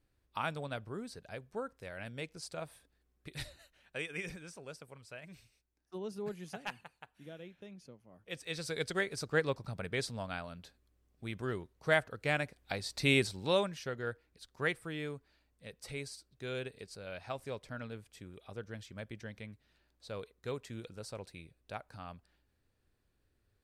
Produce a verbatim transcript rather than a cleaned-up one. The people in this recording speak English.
I'm the one that brews it. I work there, and I make the stuff. Is this a list of what I'm saying? The list of what you're saying. You got eight things so far. It's it's just a, it's a great it's a great local company based in Long Island. We brew craft organic iced tea. It's low in sugar. It's great for you. It tastes good. It's a healthy alternative to other drinks you might be drinking. So go to the subtlety dot com.